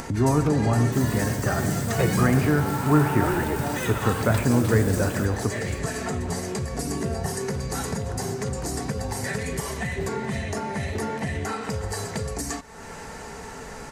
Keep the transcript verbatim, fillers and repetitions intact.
You're the ones who get it done. At Grainger, we're here for you with professional-grade industrial support.